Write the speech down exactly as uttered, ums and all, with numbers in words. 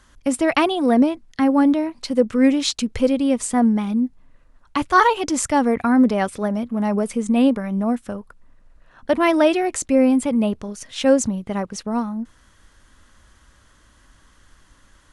Is there any limit, I wonder, to the brutish stupidity of some men? I thought I had discovered Armadale's limit when I was his neighbor in Norfolk, but my later experience at Naples shows me that I was wrong.